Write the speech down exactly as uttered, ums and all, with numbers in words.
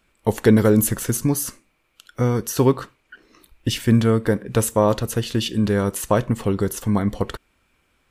auf generellen Sexismus äh, zurück. Ich finde, das war tatsächlich in der zweiten Folge jetzt von meinem Podcast